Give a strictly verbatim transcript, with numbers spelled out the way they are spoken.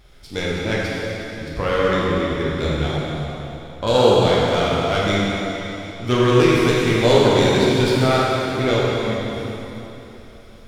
Man, next is priority when you get it done now. Oh my God. I mean, the relief that came over me, this is just not, you know,